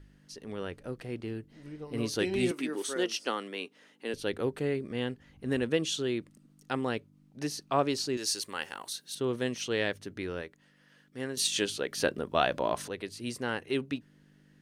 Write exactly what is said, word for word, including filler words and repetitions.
And we're like, okay, dude. And he's like, these people snitched on me. And it's like, okay, man. And then eventually, I'm like, this. Obviously, this is my house. So eventually, I have to be like, man, it's just like setting the vibe off. Like, it's he's not. It would be